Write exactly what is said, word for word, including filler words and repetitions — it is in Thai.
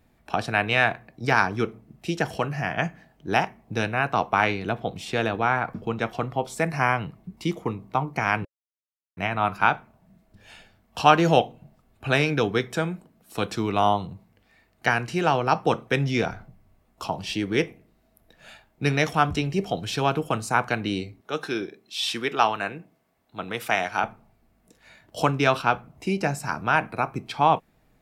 เพราะฉะนั้นเนี่ยอย่าหยุดที่จะค้นหาและเดินหน้าต่อไปแล้วผมเชื่อเลยว่าคุณจะค้นพบเส้นทางที่คุณต้องการแน่นอนครับข้อที่หก playing the victim for too long การที่เรารับบทเป็นเหยื่อของชีวิตหนึ่งในความจริงที่ผมเชื่อว่าทุกคนทราบกันดีก็คือชีวิตเรานั้นมันไม่แฟร์ครับคนเดียวครับที่จะสามารถรับผิดชอบ